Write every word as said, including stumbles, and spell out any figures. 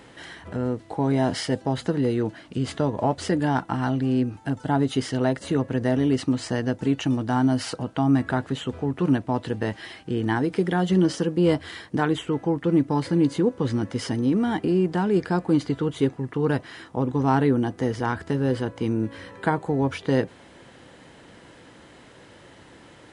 koja se postavljaju iz tog opsega, ali praveći selekciju opredelili smo se da pričamo danas o tome kakve su kulturne potrebe i navike građana Srbije, da li su kulturni poslanici upoznati sa njima i da li i kako institucije kulture odgovaraju na te zahteve, zatim kako uopšte